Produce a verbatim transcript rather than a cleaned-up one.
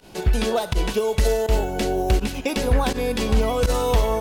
Iti wa de jopo, iti wa ne di nyoro.